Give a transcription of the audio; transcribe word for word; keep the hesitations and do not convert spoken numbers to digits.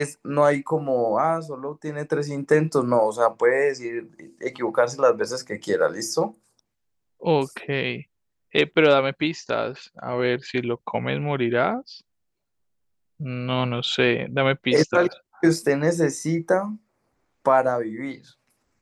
es- no hay como, ah, solo tiene tres intentos, no, o sea, puede decir, equivocarse las veces que quiera, ¿listo? Ok. Eh, pero dame pistas. A ver, si lo comes morirás. No, no sé. Dame Es algo pistas. que usted necesita para vivir.